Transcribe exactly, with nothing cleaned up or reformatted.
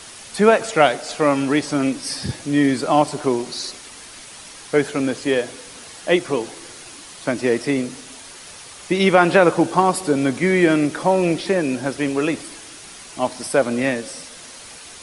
Two extracts from recent news articles, both from this year. April twenty eighteen. The evangelical pastor Nguyen Kong Chin has been released after seven years.